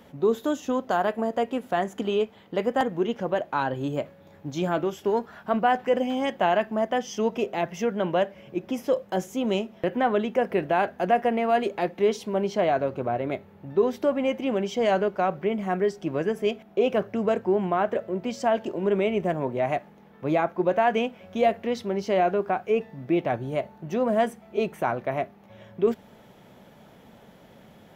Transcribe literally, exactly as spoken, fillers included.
दोस्तों, शो तारक मेहता के फैंस के लिए लगातार बुरी खबर आ रही है। जी हां दोस्तों, हम बात कर रहे हैं तारक मेहता शो के एपिसोड नंबर इक्कीस सौ अस्सी में रत्नावली का किरदार अदा करने वाली एक्ट्रेस मनीषा यादव के बारे में। दोस्तों, अभिनेत्री मनीषा यादव का ब्रेन हैमरेज की वजह से एक अक्टूबर को मात्र उनतीस साल की उम्र में निधन हो गया है। वही आपको बता दें कि एक्ट्रेस मनीषा यादव का एक बेटा भी है जो महज एक साल का है। दोस्तों